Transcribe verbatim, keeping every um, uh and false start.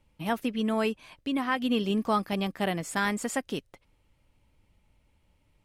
Healthy Pinoy, binahagi ni Lynn ko ang kanyang karanasan sa sakit.